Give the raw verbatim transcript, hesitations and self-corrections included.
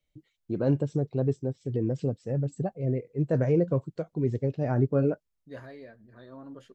يبقى انت اسمك لابس نفس اللي الناس لابساه، بس لا يعني انت بعينك المفروض تحكم اذا كانت لايقه عليك ولا لا. دي حقيقة، دي حقيقة، وانا بشوف